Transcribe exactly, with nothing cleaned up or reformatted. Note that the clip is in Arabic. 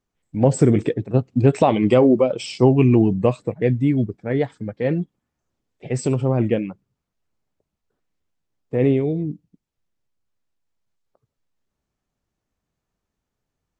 مصر بالك... انت بتط- بتطلع من جو بقى الشغل والضغط والحاجات دي، وبتريح في مكان تحس انه شبه الجنه. تاني يوم.